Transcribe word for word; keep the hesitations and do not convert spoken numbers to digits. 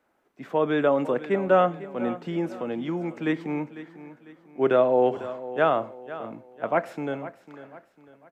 Die Vorbilder unserer Kinder, von den Teens, von den Jugendlichen oder auch ja, von Erwachsenen.